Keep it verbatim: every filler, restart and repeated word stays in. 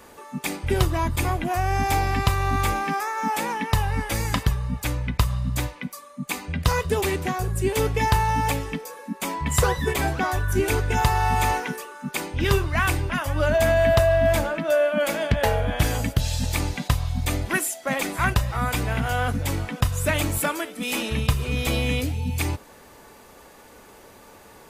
You rock my world. Can't do without you, girl. Something about you, girl. You rock my world. Respect and honor. Sing some of me.